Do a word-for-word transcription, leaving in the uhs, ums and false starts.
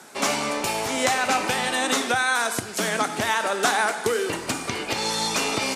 He had a vanity license and a Cadillac grill.